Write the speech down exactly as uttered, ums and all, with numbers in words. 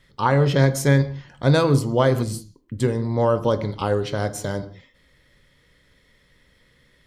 Irish accent. I know his wife was doing more of like an Irish accent.